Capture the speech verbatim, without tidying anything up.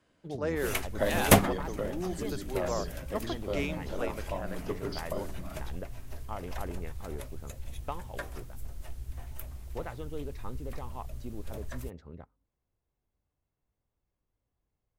player with yeah. this move are gameplay mechanics. 二零二零年二月出生，刚好五岁半。我打算做一个长期的账号，记录他的基建成长。